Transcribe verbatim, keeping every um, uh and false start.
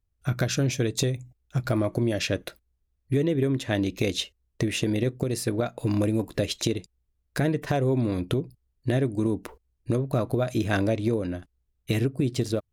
akashonshorekye aka makumi ashatu. Byona ebiri omu kihandiiko eki tibishemereire kukoresibwa omu muringo gutahikire kandi tihariho omuntu nari gurupu n'obu kwakuba ihanga ryona eririkwikiriza